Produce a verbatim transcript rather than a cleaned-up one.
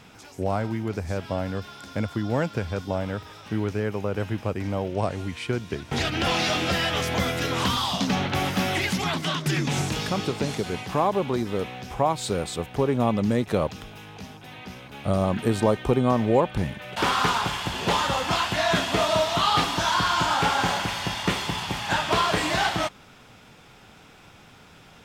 why we were the headliner, and if we weren't the headliner, we were there to let everybody know why we should be. You know your man is working hard. He's worth the deuce. Come to think of it, probably the process of putting on the makeup um, is like putting on war paint.